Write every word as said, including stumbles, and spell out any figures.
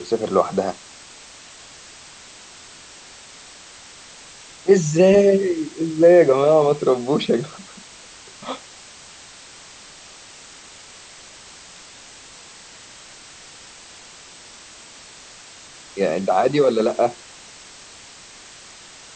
وصفر لوحدها. ازاي ازاي يا جماعة ما تربوش يا جماعة. يعني ده عادي ولا لأ؟